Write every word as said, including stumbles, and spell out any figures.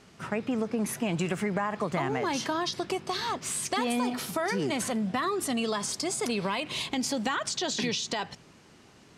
crepey looking skin due to free radical damage. Oh my gosh, look at that. Skin that's like firmness deep. and bounce and elasticity, right? And so that's just your step